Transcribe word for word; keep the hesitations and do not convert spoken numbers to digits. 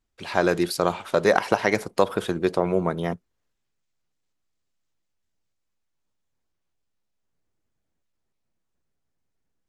في الحالة دي بصراحة، فدي أحلى حاجة في الطبخ في البيت عموما يعني.